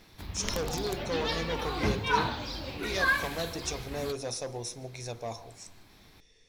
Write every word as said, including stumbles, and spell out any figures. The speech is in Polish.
Przechodziły koło niego kobiety i jak komety ciągnęły za sobą smugi zapachów.